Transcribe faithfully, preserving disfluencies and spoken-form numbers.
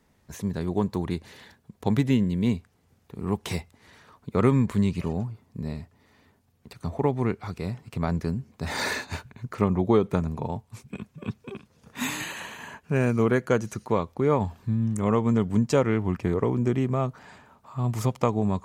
맞습니다. 요건 또 우리 범피디님이 이렇게 여름 분위기로 네 약간 호러블하게 이렇게 만든 네. 그런 로고였다는 거. 네, 노래까지 듣고 왔고요. 음, 여러분들 문자를 볼게요. 여러분들이 막 아, 무섭다고 막